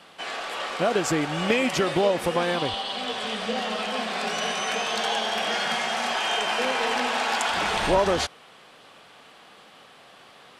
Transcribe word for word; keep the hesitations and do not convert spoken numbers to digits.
That is a major blow for Miami. Well, there's